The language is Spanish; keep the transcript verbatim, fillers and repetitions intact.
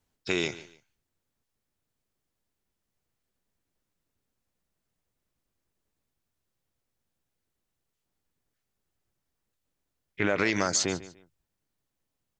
Sí, que la rima, sí.